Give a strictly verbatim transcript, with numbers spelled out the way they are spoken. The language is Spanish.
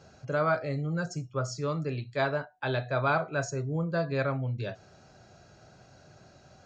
se encontraba en una situación delicada al acabar la Segunda Guerra Mundial.